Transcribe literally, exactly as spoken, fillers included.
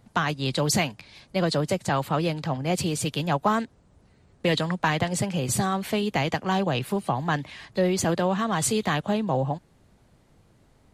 拜耳造成。呢個組織就否認同呢一次事件有關。美國總統拜登星期三飛抵特拉維夫訪問，對受到哈馬斯大規模恐